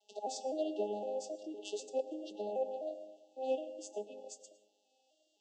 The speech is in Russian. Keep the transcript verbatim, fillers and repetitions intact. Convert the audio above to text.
Трансформировалось электричество и международного мира и стабильности.